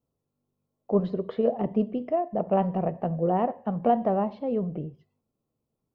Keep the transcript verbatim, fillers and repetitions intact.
Construcció atípica de planta rectangular amb planta baixa i un pis.